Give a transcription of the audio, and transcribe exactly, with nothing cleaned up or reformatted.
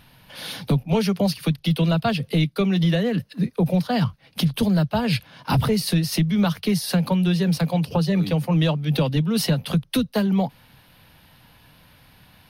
Donc moi je pense qu'il faut qu'il tourne la page, et comme le dit Daniel, au contraire, qu'il tourne la page. Après ce, ces buts marqués cinquante-deuxième, cinquante-troisième oui. qui en font le meilleur buteur des Bleus, c'est un truc totalement